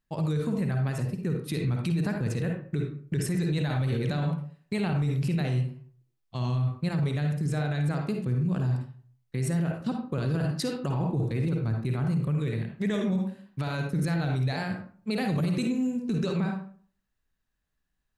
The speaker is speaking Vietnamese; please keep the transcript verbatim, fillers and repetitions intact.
Mọi người không thể nào mà giải thích được chuyện mà kim tự tháp ở trái đất được được xây dựng như nào, mà hiểu người ta không? Nghĩa là mình khi này ờ, nghĩa là mình đang thực ra đang giao tiếp với gọi là cái giai đoạn thấp, gọi là giai đoạn trước đó của cái việc mà tiến hóa thành con người này, biết đâu đúng không? Và thực ra là mình đã mình đang ở một hành tinh tưởng tượng mà.